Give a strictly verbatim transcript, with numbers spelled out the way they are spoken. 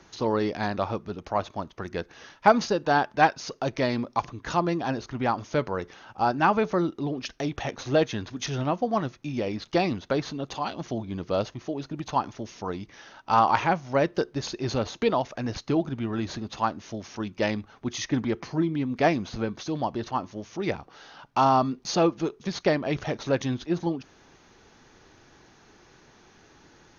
story, and I hope that the price point's pretty good. Having said that, that's a game up and coming, and it's going to be out in February. Uh, now they've launched Apex Legends, which is another one of E A's games based on the Titanfall universe. We thought it was going to be Titanfall three. Uh, I have read that this is a spin-off, and they're still going to be releasing a Titanfall three game, which is going to be a premium game, so there still might be a Titanfall three out. Um, so the, this game, Apex Legends, is launched